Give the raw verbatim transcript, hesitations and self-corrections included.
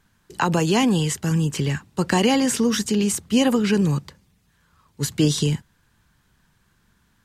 Обаяние исполнителя покоряли слушателей с первых же нот. Успехи